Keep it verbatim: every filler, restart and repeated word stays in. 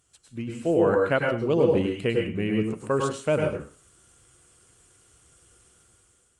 before Captain Willoughby came to me with the first feather.